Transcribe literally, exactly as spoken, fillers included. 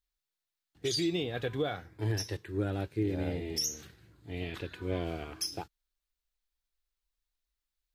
Baby ini ada dua. Eh, ada dua lagi ya. Nih. Nih ada dua.